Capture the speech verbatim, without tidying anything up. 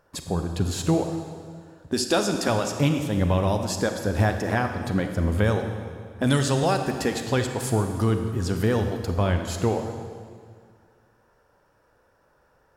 transported to the store. This doesn't tell us anything about all the steps that had to happen to make them available. And there's a lot that takes place before a good is available to buy in a store.